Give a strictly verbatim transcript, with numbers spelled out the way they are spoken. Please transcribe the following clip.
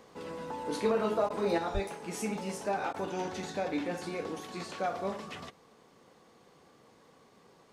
उसके बाद दोस्तों आपको यहाँ पे किसी भी चीज़ का आपको जो चीज़ का डिटेल्स चाहिए उस चीज़ का आपको